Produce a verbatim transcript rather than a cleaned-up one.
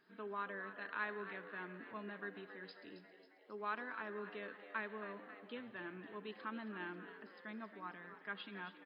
The water that I will give them will never be thirsty. The water I will give I will give them will become in them a spring of water gushing up